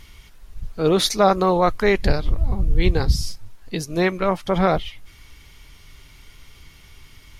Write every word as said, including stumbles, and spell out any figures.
Ruslanova crater on Venus is named after her.